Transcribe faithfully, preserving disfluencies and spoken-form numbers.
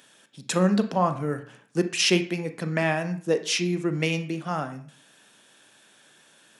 He turned upon her, lips shaping a command that she remain behind.